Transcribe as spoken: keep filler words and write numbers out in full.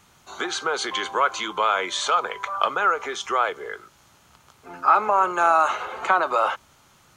This message is brought to you by Sonic, America's Drive-In. I'm on uh, kind of a